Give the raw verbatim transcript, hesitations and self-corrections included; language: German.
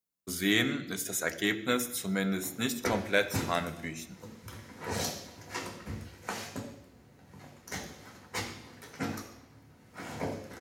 So sehen ist das Ergebnis zumindest nicht komplett Hanebüchen.